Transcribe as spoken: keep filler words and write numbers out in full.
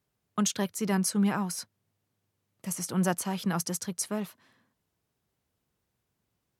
und streckt sie dann zu mir aus. Das ist unser Zeichen aus Distrikt zwölf.